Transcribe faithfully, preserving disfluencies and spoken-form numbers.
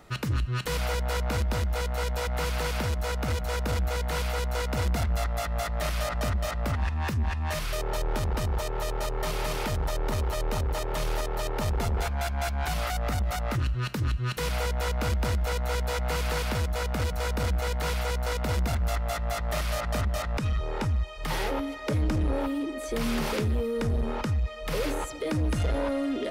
I've been waiting for you. It's been so long.